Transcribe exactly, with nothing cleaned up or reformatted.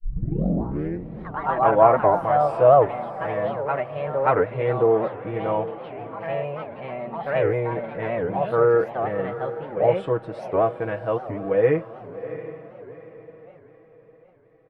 a lot about myself and how to handle, how to handle you know, pain and hurt and all sorts of stuff in a healthy way.